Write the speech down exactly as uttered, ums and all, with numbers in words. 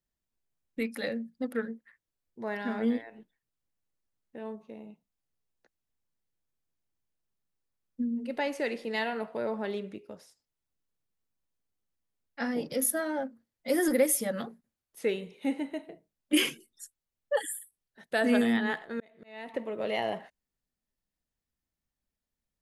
Sí, claro, no hay problema. Bueno, A a mí, ver, tengo que... ¿En qué mm, país se originaron los Juegos Olímpicos? ay, esa, esa es Grecia, ¿no? Sí. Estás para Sí, ganar, me, me ganaste por goleada.